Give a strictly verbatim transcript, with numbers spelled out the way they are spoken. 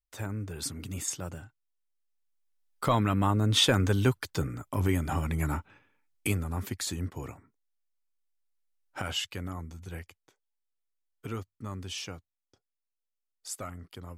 Tänder som gnisslade. Kameramannen kände lukten av enhörningarna innan han fick syn på dem. Härsken andedräkt, ruttnande kött, stanken av